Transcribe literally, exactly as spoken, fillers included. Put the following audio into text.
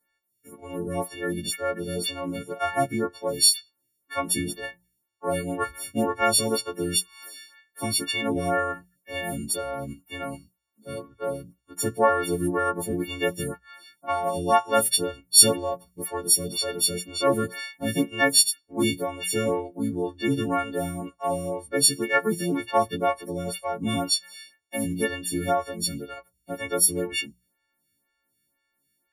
Your boy will hear you describe it as you'll make it a happier place. Come Tuesday, right when we're, when we're past all the stickers, concertina wire, and, um, you know, the, the, the trip wires everywhere before we can get there. Uh, a lot left to settle up before the side-to-side session is over. And I think next week on the show, we will do the rundown of basically everything we've talked about for the last five months and get into how things ended up. I think that's the way we should